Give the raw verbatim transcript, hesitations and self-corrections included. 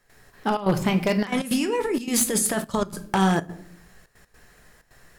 Oh, thank goodness. And have you ever used this stuff called uh,